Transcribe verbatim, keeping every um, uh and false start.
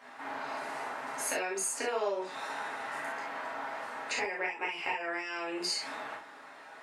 So I'm still trying to wrap my head around